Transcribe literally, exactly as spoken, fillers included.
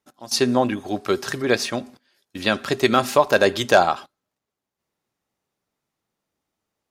anciennement du groupe Tribulation, il vient prêter main-forte à la guitare.